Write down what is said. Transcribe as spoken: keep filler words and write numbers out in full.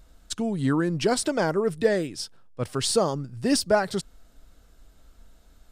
school year in just a matter of days. But for some, this back to